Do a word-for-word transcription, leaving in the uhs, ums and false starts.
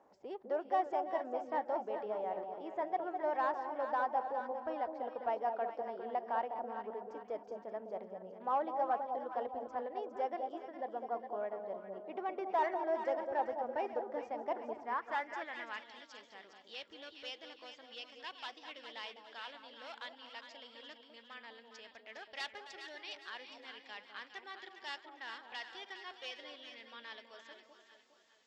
దుర్గా శంకర్ మిశ్రాతో భేటీ అయ్యారు. ఈ సందర్భంలో రాష్ట్రంలో దాదాపు ముప్పై లక్షలకు పైగా కడుతున్న ఇళ్ల కార్యక్రమం గురించి చర్చించడం జరిగింది. మౌలిక వసతులు కల్పించాలని జగన్ ఈ సందర్భంగా కోరడం జరిగింది. ఇటువంటి తరుణంలో జగన్ ప్రభుత్వంపై దుర్గా శంకర్ మిశ్రా సంచలన వ్యాఖ్యలు చేశారు. ఏపీలో పేదల కోసం ఏకంగా పదిహేడు వేల ఐదు కాలనీల్లో అన్ని లక్షల ఇళ్ల నిర్మాణాలను చేపట్టడం ప్రపంచంలోనే అరుదైన రికార్డు. అంత మాత్రం కాకుండా ప్రత్యేకంగా పేదల ఇళ్ల నిర్మాణాల కోసం